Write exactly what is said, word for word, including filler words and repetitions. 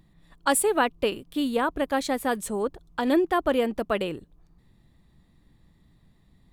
असे वाटते की या प्रकाशाचा झोत अनंतापर्यंत पडेल.